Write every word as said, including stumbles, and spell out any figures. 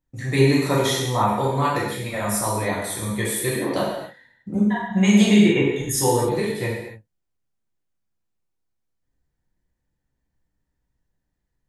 belli karışımlar, onlar da kimyasal reaksiyon gösteriyor da ne gibi bir etkisi olabilir ki?